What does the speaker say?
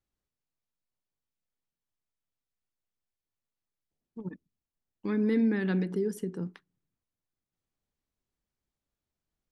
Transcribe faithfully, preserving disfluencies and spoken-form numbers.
Ouais. Ouais, même euh, la météo, c'est top.